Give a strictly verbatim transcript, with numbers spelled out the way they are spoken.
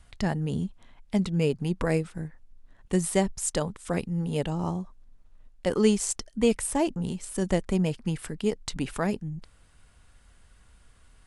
on me and made me braver. The Zeps don't frighten me at all. At least, they excite me so that they make me forget to be frightened.